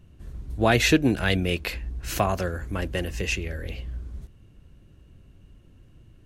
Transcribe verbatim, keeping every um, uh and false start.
Why shouldn't I make Father my beneficiary?